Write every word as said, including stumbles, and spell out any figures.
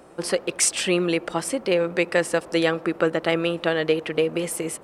Also extremely positive because of the young people that I meet on a day-to-day basis.